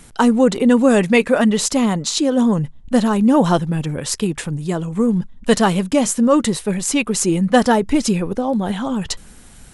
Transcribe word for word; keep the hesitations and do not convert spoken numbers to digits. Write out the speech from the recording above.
I would, in a word, make her understand, she alone, that I know how the murderer escaped from the Yellow Room, that I have guessed the motives for her secrecy, and that I pity her with all my heart.